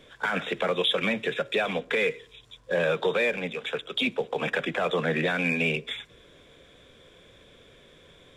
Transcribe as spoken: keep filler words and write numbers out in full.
Anzi, paradossalmente sappiamo che eh, governi di un certo tipo, come è capitato negli anni